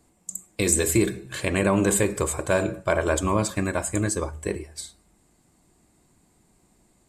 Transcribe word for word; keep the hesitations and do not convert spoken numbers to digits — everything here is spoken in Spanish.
Es decir, genera un defecto fatal para las nuevas generaciones de bacterias.